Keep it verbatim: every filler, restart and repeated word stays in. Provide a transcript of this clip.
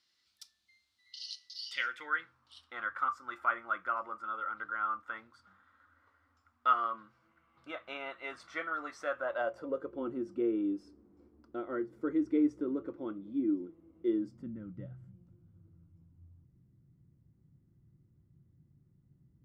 territory and are constantly fighting like goblins and other underground things. Um, yeah, and it's generally said that uh, to look upon his gaze, uh, or for his gaze to look upon you, is to know death.